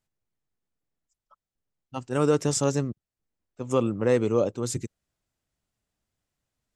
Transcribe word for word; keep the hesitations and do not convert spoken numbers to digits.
بالظبط، انما دلوقتي اصلا لازم تفضل مراقب الوقت وماسك.